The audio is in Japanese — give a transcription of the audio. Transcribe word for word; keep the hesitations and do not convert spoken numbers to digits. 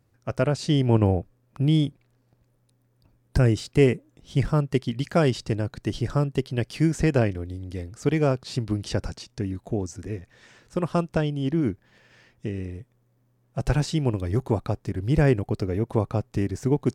新しいものに対して批判的、理解してなくて批判的な旧世代の人間、それが新聞記者たちという構図で、その反対にいる、えー、新しいものがよく分かっている、未来のことがよく分かっている、すごく